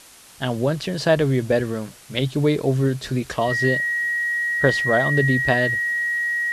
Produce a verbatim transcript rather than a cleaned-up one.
And once you're inside of your bedroom, make your way over to the closet, press right on the D-pad,